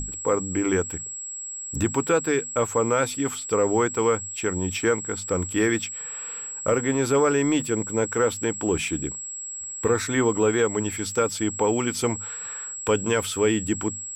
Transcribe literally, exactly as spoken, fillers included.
партбилеты. Депутаты Афанасьев, Старовойтова, Черниченко, Станкевич организовали митинг на Красной площади. Прошли во главе манифестации по улицам, подняв свои депутаты